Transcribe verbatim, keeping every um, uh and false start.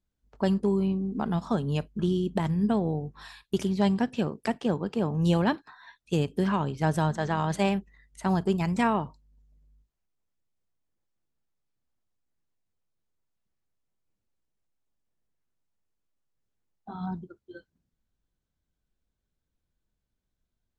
Quanh tôi bọn nó khởi nghiệp đi bán đồ, đi kinh doanh các kiểu các kiểu các kiểu nhiều lắm. Thì để tôi hỏi dò dò dò dò xem, xong rồi tôi nhắn cho. Ờ, được được.